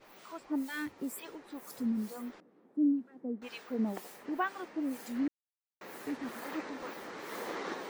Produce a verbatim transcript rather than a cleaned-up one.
बेखौ सानना एसे उसुखुथु मोनदों। जोंनि बादायगिरिफोरनाव गोबां रोखोमनि दिहुन बेसादफोर दङ।